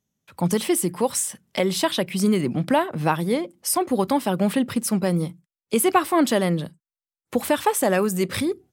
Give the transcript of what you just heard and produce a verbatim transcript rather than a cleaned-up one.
Quand elle fait ses courses, elle cherche à cuisiner des bons plats, variés, sans pour autant faire gonfler le prix de son panier. Et c'est parfois un challenge. Pour faire face à la hausse des prix,